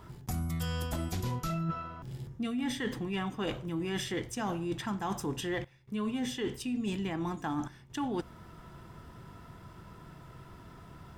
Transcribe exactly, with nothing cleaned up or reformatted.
纽约市同源会、纽约市教育倡导组织、纽约市居民联盟等周五